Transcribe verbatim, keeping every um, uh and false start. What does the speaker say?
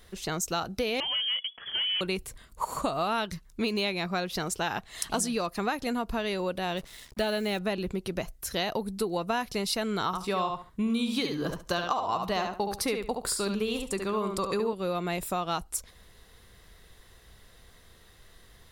Självkänsla, det är väldigt skör, min egen självkänsla är. Alltså jag kan verkligen ha perioder där den är väldigt mycket bättre och då verkligen känna att jag njuter av det och typ också lite gå runt och oroa mig för att